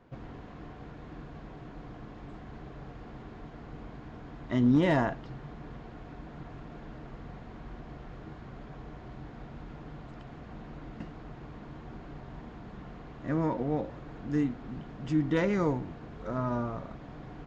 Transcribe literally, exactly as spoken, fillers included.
And yet, and well, well the Judeo uh,